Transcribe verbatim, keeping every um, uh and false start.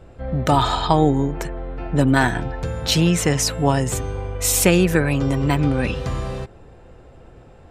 Behold the man. Jesus was savoring the memory